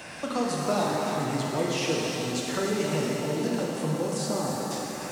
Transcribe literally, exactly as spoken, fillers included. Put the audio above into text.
Chemikal's back and his white shirt and his curly hair are lit up from both sides.